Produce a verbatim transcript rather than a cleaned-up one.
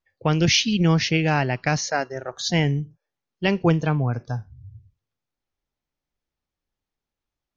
Cuando Gino llega a la casa de Roxanne, la encuentra muerta.